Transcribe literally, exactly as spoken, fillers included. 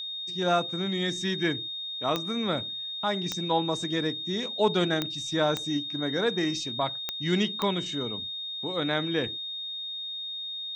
teşkilatının üyesiydin. Yazdın mı? Hangisinin olması gerektiği o dönemki siyasi iklime göre değişir. Bak, unik konuşuyorum. Bu önemli.